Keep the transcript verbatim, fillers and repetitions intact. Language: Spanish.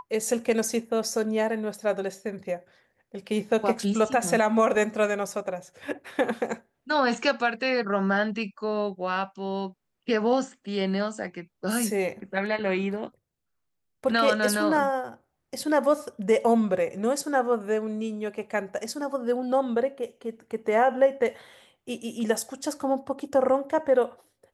es el que nos hizo soñar en nuestra adolescencia, el que hizo que explotase el Guapísimo. amor dentro de nosotras. No, es que aparte romántico, guapo, qué voz tiene, o sea, que, ay, Sí, que te habla al oído. No, porque no, es no. una, es una voz de hombre, no es una voz de un niño que canta, es una voz de un hombre que, que- que te habla y, te, y, y- y la escuchas como un poquito ronca, pero